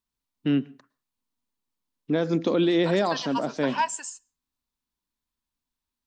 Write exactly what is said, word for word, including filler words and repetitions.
مم. لازم تقول لي ايه هي عشان ابقى فاهم. حاسس